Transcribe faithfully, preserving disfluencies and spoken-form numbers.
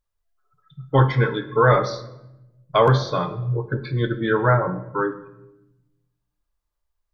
Fortunately for us, our sun will continue to be around for